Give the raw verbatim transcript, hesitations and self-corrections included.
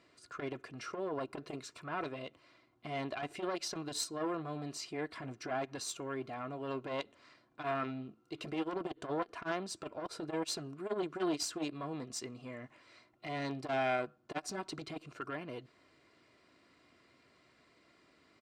creative control, like good things come out of it. And I feel like some of the slower moments here kind of drag the story down a little bit. Um, it can be a little bit dull at times, but also there are some really, really sweet moments in here. And uh, that's not to be taken for granted.